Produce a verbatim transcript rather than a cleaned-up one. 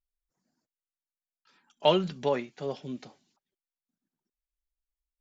Old Boy todo junto.